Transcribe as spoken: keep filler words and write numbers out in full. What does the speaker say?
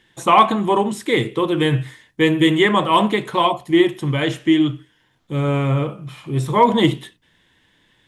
sagen, worum es geht, oder? Wenn, wenn, wenn jemand angeklagt wird, zum Beispiel, äh, ist doch auch nicht.